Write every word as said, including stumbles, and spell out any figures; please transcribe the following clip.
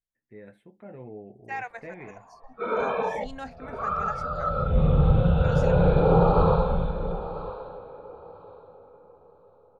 ¿De azúcar o, o Claro, me faltó el stevia? azúcar. Sí, no es que me faltó el azúcar, pero sí le...